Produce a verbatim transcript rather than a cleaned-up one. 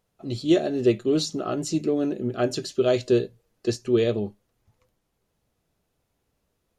Hier eine der größten Ansiedlungen im Einzugsbereich des Douro.